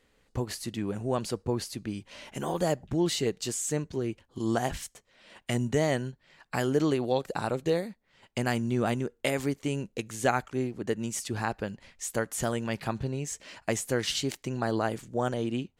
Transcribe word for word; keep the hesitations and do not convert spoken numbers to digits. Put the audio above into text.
supposed to do and who I'm supposed to be. And all that bullshit just simply left. And then I literally walked out of there and I knew, I knew everything exactly what that needs to happen. Start selling my companies. I start shifting my life one eighty.